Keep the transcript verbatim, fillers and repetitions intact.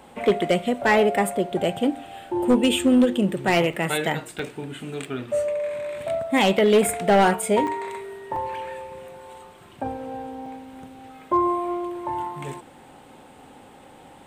একটু দেখেন পায়ের কাজটা একটু দেখেন, খুবই সুন্দর কিন্তু পায়ের কাজটা, কাজটা খুবই সুন্দর করে দিয়েছে। হ্যাঁ এটা লেস দেওয়া আছে,